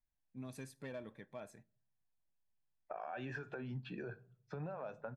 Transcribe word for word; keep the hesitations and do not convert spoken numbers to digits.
no se espera lo que pase. Ay, eso está bien chido. Suena bastante